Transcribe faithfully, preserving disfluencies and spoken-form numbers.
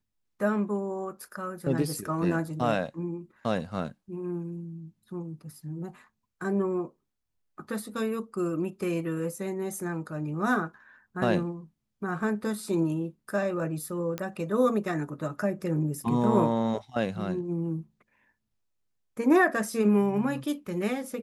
暖房を使うじゃあですないですか、同よね。じで。はい。うん、はいはい。うん、そうですよね。あの、私がよく見ている エスエヌエス なんかには、あはい。の、まあ、半年にいっかいは理想だけど、みたいなことは書いてるんですあけど、あ、はいはい。うん、でね、私も思い切ってね、